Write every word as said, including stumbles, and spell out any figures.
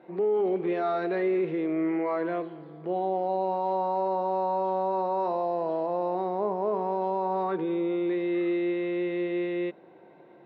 المغضوب عليهم ولا الضالين